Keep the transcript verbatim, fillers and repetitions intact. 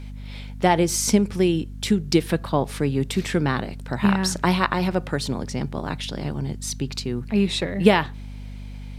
that is simply too difficult for you, too traumatic, perhaps. Yeah. I, ha- I have a personal example, actually, I want to speak to. Are you sure? Yeah.